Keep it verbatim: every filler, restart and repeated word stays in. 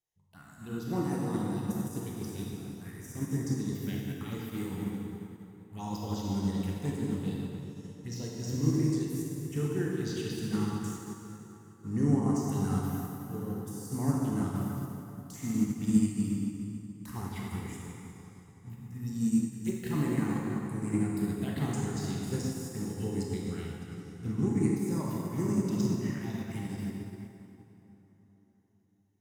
There was one headline that specifically stated that. It's something to the effect that I feel while I was watching the movie, I kept thinking of it. It's like this movie just, Joker is just not nuanced enough or smart enough to be controversial. The it coming out and leading up to it, that controversy exists and will always be around. The movie itself really doesn't have anything